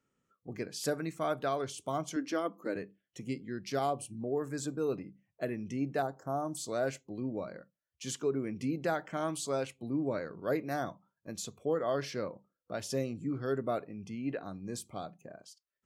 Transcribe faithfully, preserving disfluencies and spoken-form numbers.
We'll get a seventy-five dollars sponsored job credit to get your jobs more visibility at Indeed.com slash Blue Wire. Just go to Indeed.com slash Blue Wire right now and support our show by saying you heard about Indeed on this podcast.